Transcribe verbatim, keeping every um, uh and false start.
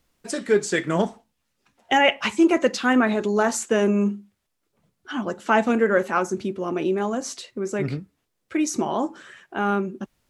That's a good signal. And I, I think at the time I had less than, I don't know, like five hundred or one thousand people on my email list. It was like mm-hmm. pretty small. Um,